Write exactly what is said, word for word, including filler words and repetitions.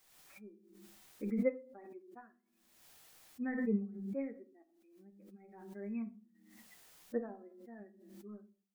hey, exists by his side. Mercy Morn stares at that thing like it might offer an answer, but all it does is look.